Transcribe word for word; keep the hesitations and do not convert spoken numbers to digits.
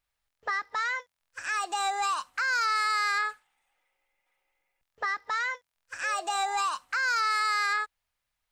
Papa, ada W A. Papa, ada W A.